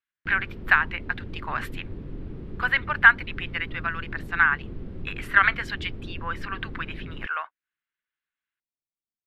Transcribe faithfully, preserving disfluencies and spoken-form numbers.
prioritizzate a tutti i costi. Cosa importante dipende dai tuoi valori personali, è estremamente soggettivo e solo tu puoi definirlo.